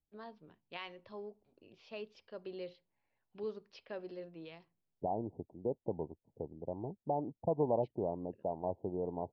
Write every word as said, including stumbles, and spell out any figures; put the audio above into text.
Bilmez mi? Yani tavuk şey çıkabilir, bozuk çıkabilir diye. Aynı şekilde et de bozuk çıkabilir ama ben tad olarak güvenmekten bahsediyorum